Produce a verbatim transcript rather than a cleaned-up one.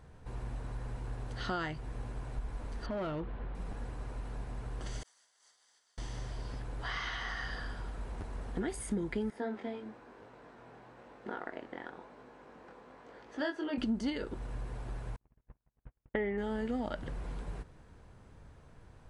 Hi. Hello. Wow. Am I smoking something? Not right now. So that's what I can do. I didn't know I got.